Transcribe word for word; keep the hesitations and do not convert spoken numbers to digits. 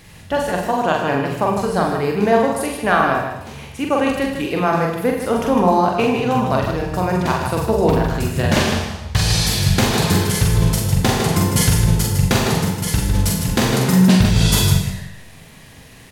Das erfordert nämlich vom Zusammenleben mehr Rücksichtnahme. Sie berichtet wie immer mit Witz und Humor in ihrem heutigen Kommentar zur Corona-Krise.